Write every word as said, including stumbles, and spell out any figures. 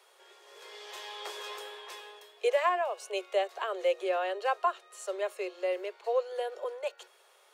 I det här avsnittet anlägger jag en rabatt som jag fyller med pollen och nektar.